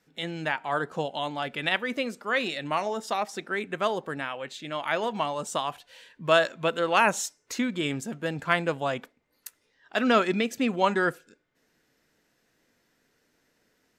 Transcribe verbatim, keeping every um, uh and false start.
in that article on like, and everything's great, and Monolith Soft's a great developer now, which, you know, I love Monolith Soft, but but their last two games have been kind of like, I don't know, it makes me wonder if